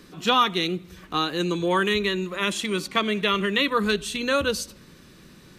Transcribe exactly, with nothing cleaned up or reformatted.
jogging uh, in the morning, and as she was coming down her neighborhood, she noticed